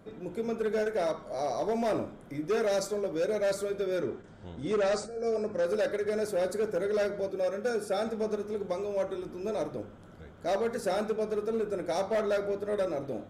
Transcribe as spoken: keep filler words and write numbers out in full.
ముఖ్యమంత్రి గారికి అవమానం. ఇదే రాష్ట్రంలో, వేరే రాష్ట్రం అయితే వేరు, ఈ రాష్ట్రంలో ఉన్న ప్రజలు ఎక్కడికైనా స్వేచ్ఛగా తిరగలేకపోతున్నారంటే శాంతి భద్రతలకు భంగం వాటిల్లుతుందని అర్థం. కాబట్టి శాంతి భద్రతలను ఇతను కాపాడలేకపోతున్నాడు అని అర్థం.